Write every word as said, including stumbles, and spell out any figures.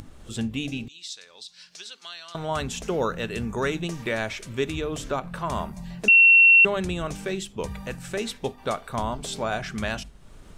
and D V D sales, visit my online store at engraving dash videos dot com and join me on Facebook at facebook dot com slash master